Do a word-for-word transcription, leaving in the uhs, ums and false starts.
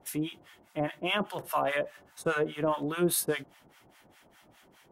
feet and amplify it so that you don't lose signal.